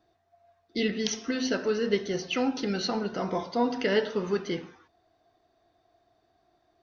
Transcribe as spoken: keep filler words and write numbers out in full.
Il vise plus à poser des questions qui me semblent importantes qu'à être voté.